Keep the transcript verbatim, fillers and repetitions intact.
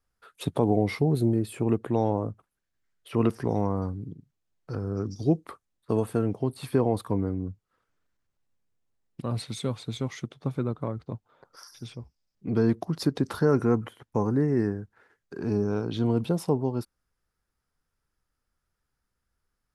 C'est pas grand-chose, mais sur le plan, euh, sur le plan euh, euh, groupe, ça va faire une grosse différence quand même. Ah, c'est sûr, c'est sûr, je suis tout à fait d'accord avec toi. C'est sûr. Ben écoute, c'était très agréable de te parler et, et, euh, j'aimerais bien savoir